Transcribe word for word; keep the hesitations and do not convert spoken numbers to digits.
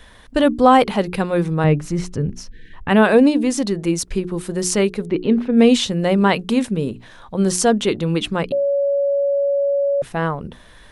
But a blight had come over my existence, and I only visited these people for the sake of the information they might give me on the subject in which my found.